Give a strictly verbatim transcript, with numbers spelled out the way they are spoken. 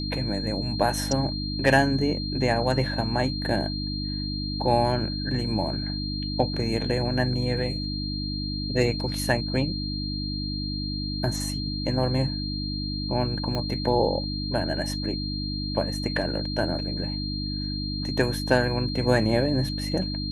que me dé un vaso grande de agua de Jamaica con limón, o pedirle una nieve de cookies and cream, así enorme, con como tipo banana split para este calor tan horrible. ¿A ti te gusta algún tipo de nieve en especial?